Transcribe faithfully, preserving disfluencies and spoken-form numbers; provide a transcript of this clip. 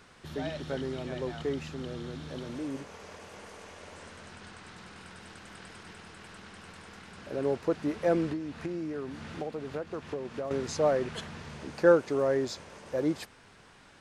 depending on the location and the, and the need. And then we'll put the M D P or multi-detector probe down inside and characterize at each